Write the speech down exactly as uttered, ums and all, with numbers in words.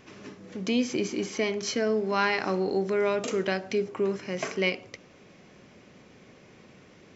this is essential why our overall productive growth has lagged